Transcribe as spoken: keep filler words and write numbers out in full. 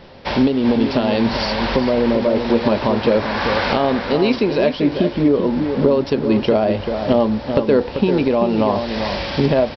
many, many times from riding my bike with my poncho. Um, and these things actually keep you relatively dry, um, but they're a pain to get on and off. You have